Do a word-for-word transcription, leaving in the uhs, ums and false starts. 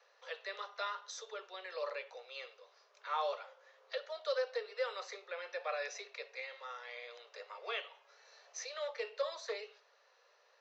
El tema está súper bueno y lo recomiendo. Ahora, el punto de este video no es simplemente para decir que el tema es un tema bueno, sino que entonces